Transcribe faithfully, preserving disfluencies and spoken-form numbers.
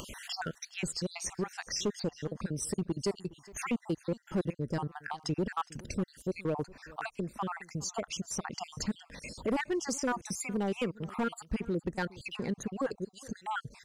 S T S Research Auckland C B D, three people, including the gunman injured after the twenty-four-year-old opened fire on a construction site downtown. It happened just after seven a.m. and crowds of people had begun heading into work the evening on.